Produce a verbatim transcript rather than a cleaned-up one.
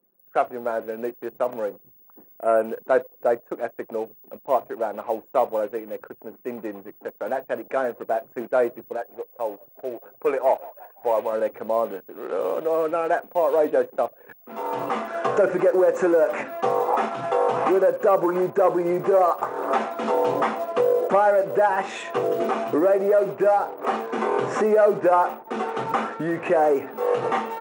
travelling around in a nuclear submarine. And they they took that signal and piped it around the whole sub while they was eating their Christmas din-dins, et cetera. And that's had it going for about two days before they actually got told to pull, pull it off by one of their commanders. Oh, no, no, that pirate radio stuff. Don't forget where to look. With a w w w dot pirate dash radio dot co dot u k.